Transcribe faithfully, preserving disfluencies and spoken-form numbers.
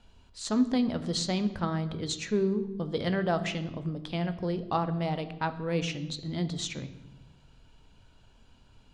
Something of the same kind is true of the introduction of mechanically automatic operations in industry.